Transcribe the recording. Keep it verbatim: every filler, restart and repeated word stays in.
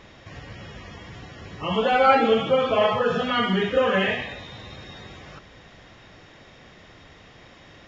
Ahmedabad municipal કોર્પોરેશનના મિત્રોને